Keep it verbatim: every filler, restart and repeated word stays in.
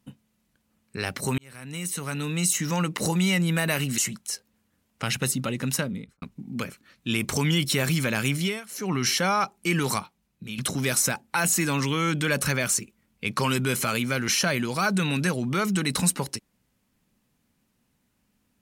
La première année sera nommée suivant le premier animal arrivé ensuite. Enfin, je sais pas s'il parlait comme ça, mais... Enfin, bref. Les premiers qui arrivent à la rivière furent le chat et le rat. Mais ils trouvèrent ça assez dangereux de la traverser. Et quand le bœuf arriva, le chat et le rat demandèrent au bœuf de les transporter.